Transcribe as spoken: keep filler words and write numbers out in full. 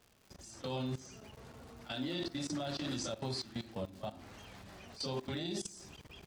stones, and yet this machine is supposed to be confirmed. So please,